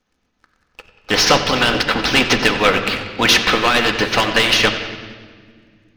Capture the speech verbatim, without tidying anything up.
The supplement completed the work, which provided the foundation